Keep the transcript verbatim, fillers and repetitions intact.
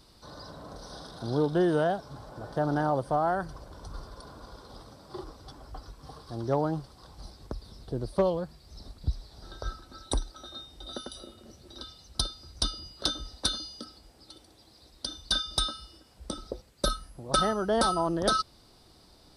And we'll do that by coming out of the fire and going to the fuller. We'll hammer down on this